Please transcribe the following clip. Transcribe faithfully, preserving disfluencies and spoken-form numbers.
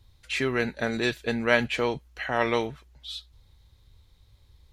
children and live in Rancho Palos.